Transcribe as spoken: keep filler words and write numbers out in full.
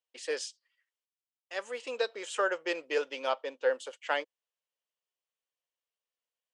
is everything that we've sort of been building up in terms of trying